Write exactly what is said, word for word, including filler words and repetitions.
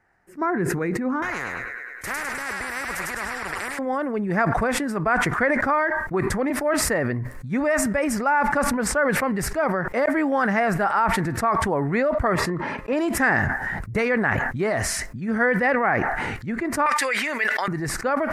Smartest way to hire. Tired of not being able to get a hold of anyone when you have questions about your credit card? With twenty-four seven U S-based live customer service from Discover, everyone has the option to talk to a real person anytime, day or night. Yes, you heard that right. You can talk to a human on the Discover